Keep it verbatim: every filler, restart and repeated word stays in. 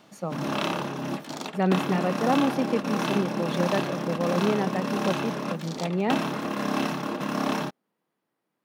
Som. Zamestnávateľa musíte písomne požiadať o povolenie na takýto typ podnikania